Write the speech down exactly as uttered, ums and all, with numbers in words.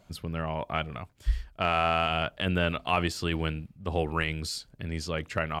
when they're all, I don't know. Uh, and then obviously when the whole rings and he's like trying to